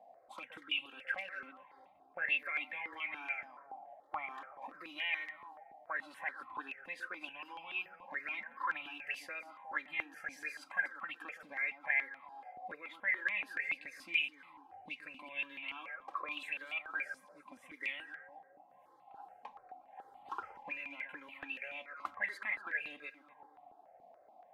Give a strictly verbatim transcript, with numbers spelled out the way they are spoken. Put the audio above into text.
so to be able to treasure it. But if I don't want to, well, the ad, or I just have to put it this way, the normal way, or not, kind of like this up, or again, since this is kind of pretty close to the iPad, it works pretty nice. As you can see, we can go in and out, close it up, as you can see there. And then I can open it up. I just kind of put a little bit